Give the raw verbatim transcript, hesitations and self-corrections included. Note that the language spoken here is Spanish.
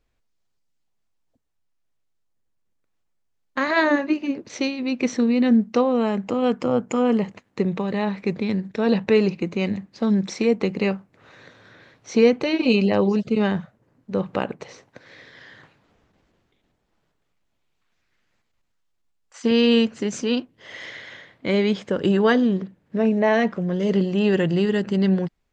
Ah, vi que, sí, vi que subieron toda, toda, toda, todas las temporadas que tienen, todas las pelis que tienen. Son siete, creo. Siete y la última, dos partes. Sí, sí, sí, he visto. Igual no hay nada como leer el libro. El libro tiene mucho.